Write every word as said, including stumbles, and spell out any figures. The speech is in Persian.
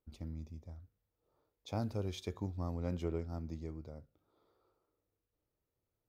که می دیدم. چند تا رشته کوه معمولا جلوی هم دیگه بودن.